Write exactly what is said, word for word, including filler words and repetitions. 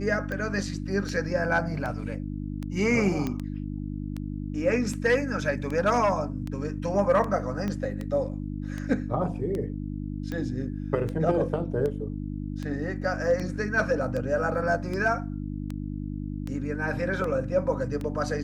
pero desistir sería el aniladuré. Y, oh. y Einstein, o sea, y tuvieron, tuvi, tuvo bronca con Einstein y todo. Ah, sí. Sí, sí. Pero es interesante claro. eso. Sí, Einstein hace la teoría de la relatividad y viene a decir eso, lo del tiempo, que el tiempo pasa